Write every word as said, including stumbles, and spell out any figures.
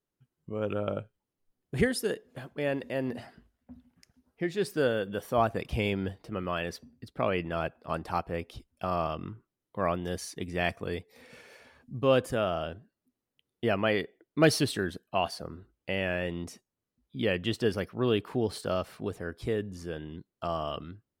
But uh, here's the man, and here's just the the thought that came to my mind. It's it's probably not on topic um, or on this exactly, but uh, yeah, my my sister's awesome, and yeah, just does like really cool stuff with her kids, and um,